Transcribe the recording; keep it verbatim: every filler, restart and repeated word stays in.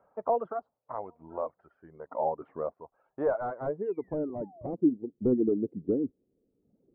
Nick Aldis wrestle? I would love to see Nick Aldis wrestle. Yeah, I, I hear the plan like possibly bigger than Mickey James.